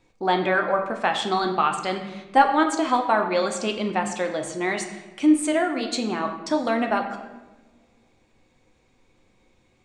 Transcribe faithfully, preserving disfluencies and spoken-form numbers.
lender or professional in Boston that wants to help our real estate investor listeners, consider reaching out to learn about